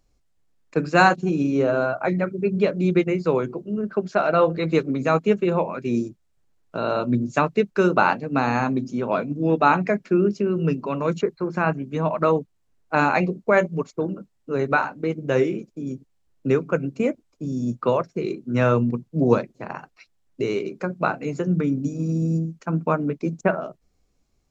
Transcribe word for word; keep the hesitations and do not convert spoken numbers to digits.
Thực ra thì ờ, anh đã có kinh nghiệm đi bên đấy rồi, cũng không sợ đâu. Cái việc mình giao tiếp với họ thì ờ, mình giao tiếp cơ bản thôi mà, mình chỉ hỏi mua bán các thứ chứ mình có nói chuyện sâu xa gì với họ đâu. À, anh cũng quen một số người bạn bên đấy, thì nếu cần thiết thì có thể nhờ một buổi cả để các bạn ấy dẫn mình đi tham quan mấy cái chợ